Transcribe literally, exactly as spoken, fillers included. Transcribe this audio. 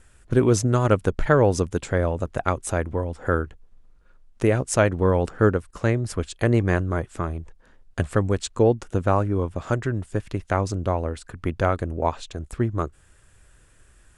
But it was not of the perils of the trail that the outside world heard. The outside world heard of claims which any man might find, and from which gold to the value of a hundred and fifty thousand dollars could be dug and washed in three months.